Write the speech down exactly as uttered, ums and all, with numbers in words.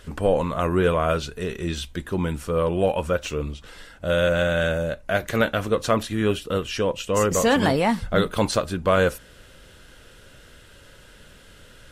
important, I realise it is becoming for a lot of veterans. Uh, can I, have I got time to give you a, a short story about Certainly, something? yeah. I got contacted by a